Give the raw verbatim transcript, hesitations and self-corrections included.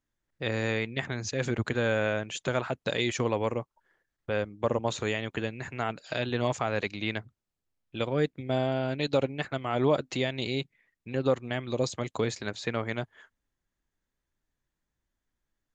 آه، ان احنا نسافر وكده، نشتغل حتى اي شغله بره، بره مصر يعني وكده، ان احنا على الاقل نقف على رجلينا لغايه ما نقدر ان احنا مع الوقت يعني ايه، نقدر نعمل راس مال كويس لنفسنا وهنا.